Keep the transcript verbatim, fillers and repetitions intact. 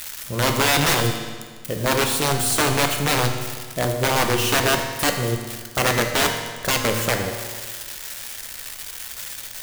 When I grab money, it never seems so much money as when it is shoveled at me out of a black copper shovel.